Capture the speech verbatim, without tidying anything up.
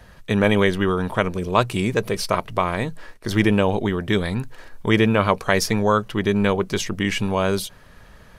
In many ways, we were incredibly lucky that they stopped by because we didn't know what we were doing. We didn't know how pricing worked. We didn't know what distribution was.